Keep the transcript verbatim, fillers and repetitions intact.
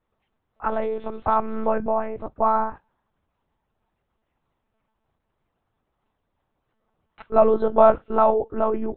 อะไรซ้ำๆบ่อยๆมากกว่าเรารู้สึกว่าเราเราอยู่